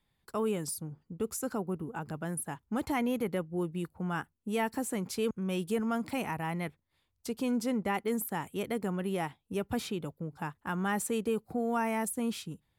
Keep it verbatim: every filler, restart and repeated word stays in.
ƙauyensu duk suka gudu a gabansa, mutane da dabbobi kuma. Ya kasance mai girman kai a ranar. Cikin jin daɗinsa ya ɗaga murya ya fashe da kuka, amma sai dai kowa ya san shi